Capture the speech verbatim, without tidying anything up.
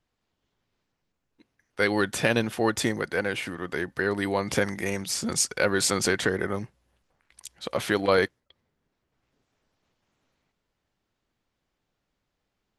They were ten and fourteen with Dennis Schroeder. They barely won ten games since ever since they traded him. So I feel like